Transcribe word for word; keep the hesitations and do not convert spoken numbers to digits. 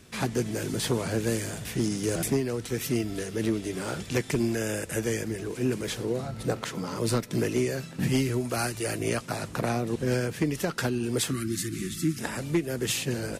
حددنا المشروع هدايا في اثنين وثلاثين مليون دينار، لكن هذا يعمل إلا مشروع ناقشه مع وزارة المالية فيه، ومن بعد يعني يقع قرار في نطاق المشروع الميزانية الجديد. حبينا باش